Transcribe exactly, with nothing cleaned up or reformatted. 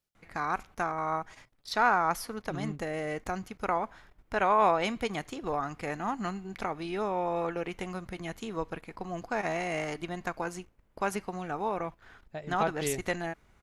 carta, c'ha Mhm. assolutamente tanti pro, però è impegnativo anche, no? Non trovi? Io lo ritengo impegnativo perché comunque è- diventa quasi, quasi come un lavoro, Eh, no? Doversi infatti, tenere.